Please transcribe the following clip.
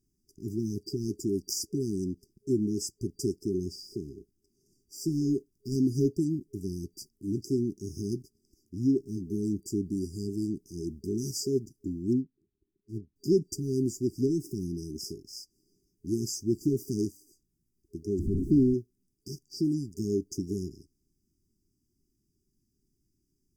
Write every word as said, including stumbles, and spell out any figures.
of what I tried to explain in this particular show. So I'm hoping that looking ahead, you are going to be having a blessed week of good times with your finances. Yes, with your faith, because the two actually go together.